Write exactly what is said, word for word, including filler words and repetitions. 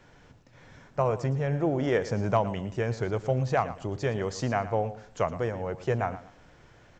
到了今天入夜，甚至到明天，随着风向逐渐由西南风转变为偏南。